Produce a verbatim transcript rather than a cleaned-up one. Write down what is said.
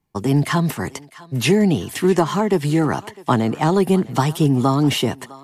In comfort, journey through the heart of Europe on an elegant Viking longship.